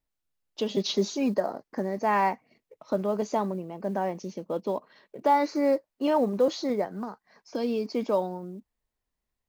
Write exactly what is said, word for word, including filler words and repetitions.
就是持续的，可能在很多个项目里面跟导演进行合作。但是因为我们都是人嘛，所以这种